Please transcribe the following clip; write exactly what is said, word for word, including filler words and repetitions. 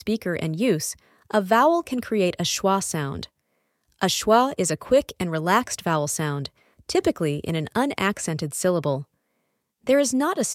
speaker and use, a vowel can create a schwa sound. A schwa is a quick and relaxed vowel sound, typically in an unaccented syllable. There is not a